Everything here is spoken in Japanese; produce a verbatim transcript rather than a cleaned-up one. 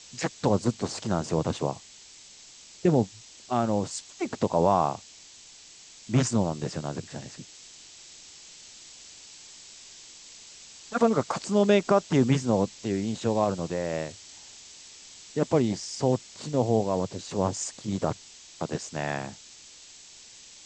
Z がずっと好きなんですよ、私は。でも、あの、スパイクとかは、ミズノなんですよ、なぜかじゃないです。やっぱなんか靴のメーカーっていうミズノっていう印象があるので、やっぱりそっちの方が私は好きだったですね。